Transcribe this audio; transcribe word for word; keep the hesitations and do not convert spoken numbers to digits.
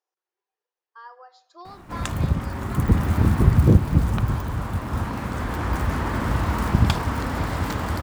I was told by my